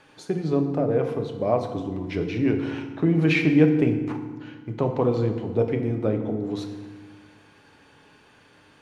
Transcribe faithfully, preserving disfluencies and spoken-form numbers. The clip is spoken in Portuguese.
terceirizando tarefas básicas do meu dia a dia que eu investiria tempo. Então, por exemplo, dependendo daí como você